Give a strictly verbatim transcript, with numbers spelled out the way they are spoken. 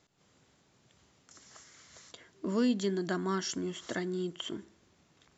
выйди на домашнюю страницу